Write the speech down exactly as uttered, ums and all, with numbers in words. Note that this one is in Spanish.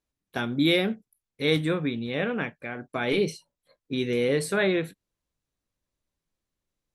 También ellos vinieron acá al país y de eso hay